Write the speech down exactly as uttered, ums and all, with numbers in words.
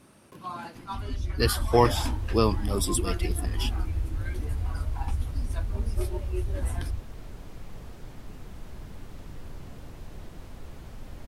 This horse will nose his way to the finish.